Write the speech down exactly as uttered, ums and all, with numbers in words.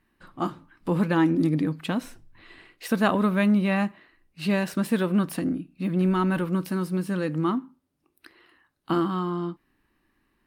a pohrdání někdy občas. Čtvrtá úroveň je, že jsme si rovnocení, že vnímáme rovnocennost mezi lidma a